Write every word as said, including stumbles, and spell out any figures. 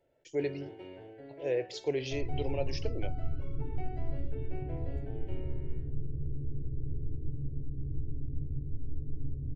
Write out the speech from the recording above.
Böyle bir e, psikoloji durumuna düştün mü?